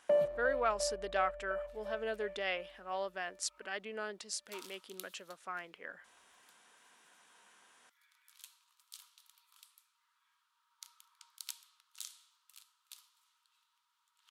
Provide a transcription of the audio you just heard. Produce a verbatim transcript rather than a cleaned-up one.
Very well, said the doctor. We'll have another day, at all events, but I do not anticipate making much of a find here.